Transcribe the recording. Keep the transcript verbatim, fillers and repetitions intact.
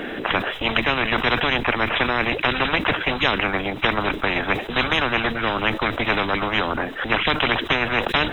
invitando gli operatori internazionali a non mettersi in viaggio nell'interno del paese, nemmeno nelle zone colpite dall'alluvione. Gli ha fatto le spese anche